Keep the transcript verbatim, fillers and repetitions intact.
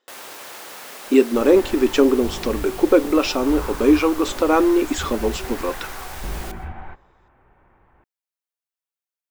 Jednoręki wyciągnął z torby kubek blaszany, obejrzał go starannie i schował z powrotem.